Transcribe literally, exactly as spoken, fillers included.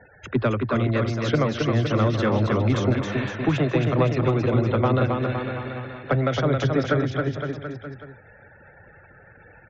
Szpital nie wstrzymał przyjęcia na oddział onkologiczny. Później te informacje były dementowane. Pani marszałek, czy w tej sprawie...